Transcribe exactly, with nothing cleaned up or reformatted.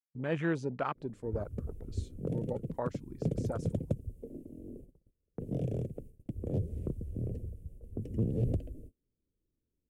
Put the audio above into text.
Measures adopted for that purpose were but partially successful.